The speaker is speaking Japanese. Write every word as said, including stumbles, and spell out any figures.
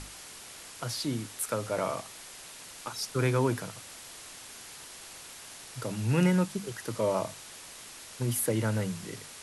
足使うから、足トレが多いかな。なんか胸の筋肉とかはもう一切いらないんで。